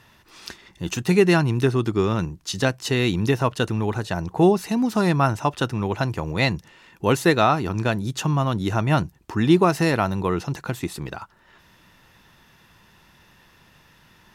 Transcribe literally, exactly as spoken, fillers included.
주택에 대한 임대소득은 지자체에 임대사업자 등록을 하지 않고 세무서에만 사업자 등록을 한 경우엔 월세가 연간 이천만 원 이하면 분리과세라는 걸 선택할 수 있습니다.